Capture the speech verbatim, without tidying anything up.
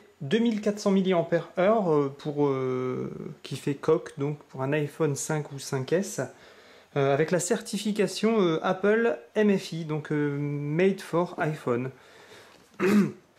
deux mille quatre cents milliampères heure pour euh, qui fait coque donc pour un iPhone cinq ou cinq S euh, avec la certification euh, Apple M F I, donc euh, Made for iPhone.